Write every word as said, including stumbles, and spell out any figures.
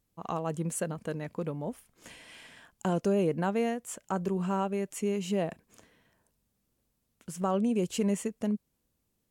a ladím se na ten jako domov. A to je jedna věc. A druhá věc je, že z valné většiny si ten